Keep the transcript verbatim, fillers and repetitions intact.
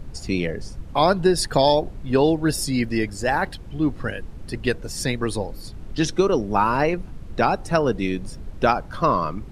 two years. On this call, you'll receive the exact blueprint to get the same results. Just go to live dot teledudes dot com